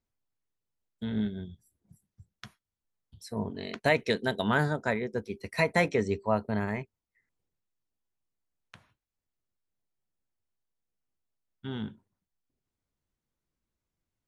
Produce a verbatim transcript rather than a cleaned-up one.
うん。そうね。退去、なんかマンション借りるときって、かい退去時怖くない？うん。